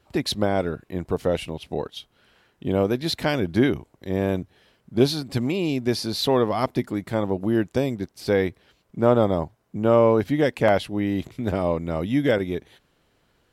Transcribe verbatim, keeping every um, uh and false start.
Optics matter in professional sports. You know, they just kind of do. And this is, to me, this is sort of optically kind of a weird thing to say, no, no, no. No, if you got cash, we, no, no, you got to get,